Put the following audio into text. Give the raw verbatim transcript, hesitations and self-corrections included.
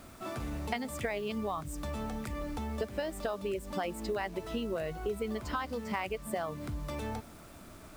An Australian wasp. The first obvious place to add the keyword is in the title tag itself.